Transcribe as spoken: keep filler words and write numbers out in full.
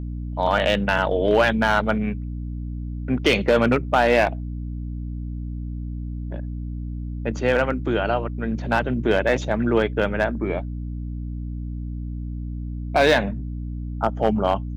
อ๋อแอนนาโอ้แอนนามันมันเก่งเกินมนุษย์ไปอ่ะเป็นเชฟแล้วมันเบื่อแล้วมันชนะจนเบื่อได้แชมป์รวยเกินไปแล้วเบื่ออะไรอย่างอาพรมเหรอ